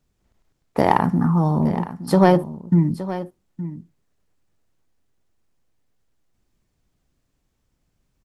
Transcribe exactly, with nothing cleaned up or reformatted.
对啊，然后对啊，然就会后嗯就会嗯